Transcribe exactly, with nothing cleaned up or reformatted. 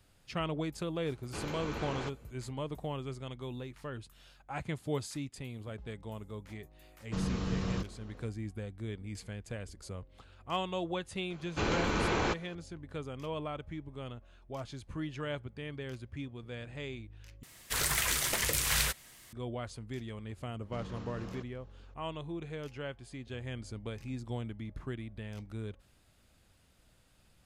trying to wait till later because there's some other corners. There's some other corners that's gonna go late first. I can foresee teams like that going to go get a C J Henderson because he's that good and he's fantastic. So I don't know what team just drafted C J Henderson because I know a lot of people gonna watch his pre-draft, but then there's the people that hey. go watch some video and they find a Voch Lombardi video. I don't know who the hell drafted C J Henderson, but he's going to be pretty damn good.